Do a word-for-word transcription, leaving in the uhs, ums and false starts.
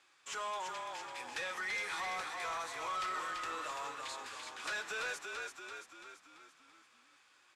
In every heart God's word belongs. Let the